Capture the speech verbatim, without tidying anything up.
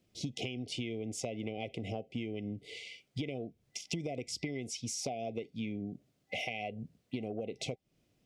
he came to you and said, you know, I can help you. And, you know, through that experience, he saw that you had, you know, what it took